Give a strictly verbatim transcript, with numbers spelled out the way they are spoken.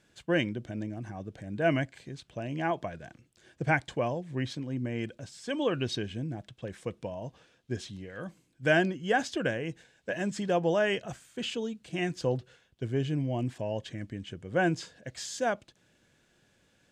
spring, depending on how the pandemic is playing out by then. The Pac twelve recently made a similar decision not to play football this year. Then yesterday, the N C double A officially canceled Division I fall championship events, except